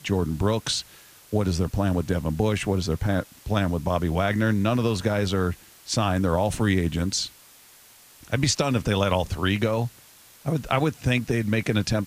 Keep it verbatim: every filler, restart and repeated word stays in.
Jordan Brooks? What is their plan with Devin Bush? What is their pa- plan with Bobby Wagner? None of those guys are signed. They're all free agents. I'd be stunned if they let all three go. I would I would think they'd make an attempt